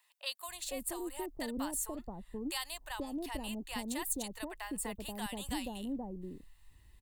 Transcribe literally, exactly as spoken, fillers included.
एकोणीसशे चौऱ्याहत्तर पासून त्याने प्रामुख्याने त्याच्याच चित्रपटांसाठी गाणी गायली.